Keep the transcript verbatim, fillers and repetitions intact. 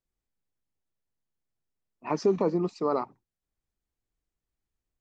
حاسس ان انتوا عايزين نص ملعب.